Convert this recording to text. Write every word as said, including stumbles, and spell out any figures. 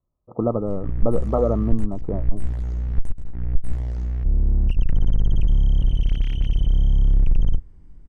كلها بدل بدل بدلا منك يعني.